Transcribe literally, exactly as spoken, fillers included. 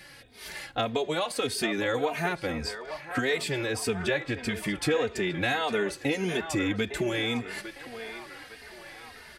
Uh, but we also see there what happens. Creation is subjected to futility. Now there's enmity between